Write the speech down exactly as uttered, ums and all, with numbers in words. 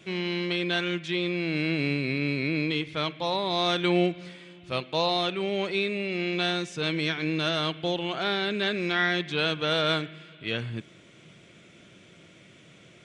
من الجن فقالوا فقالوا إنا سمعنا قرآنا عجبا يهدي